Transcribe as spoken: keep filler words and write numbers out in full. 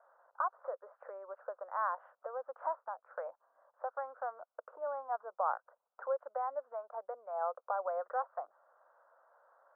Opposite this tree, which was an ash, there was a chestnut tree, suffering from a peeling of the bark, to which a band of zinc had been nailed by way of dressing.